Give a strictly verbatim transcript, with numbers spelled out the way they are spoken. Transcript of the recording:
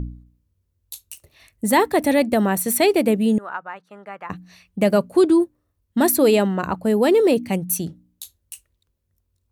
Za ka tarar da masu sai da dabino a bakin gada. Daga kudu maso yamma akwai wani mai kanti.